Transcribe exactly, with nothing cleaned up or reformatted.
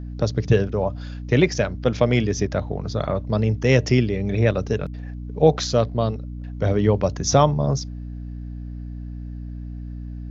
perspektiv då, till exempel familjesituationer, så här, att man inte är tillgänglig hela tiden. Också att man behöver jobba tillsammans.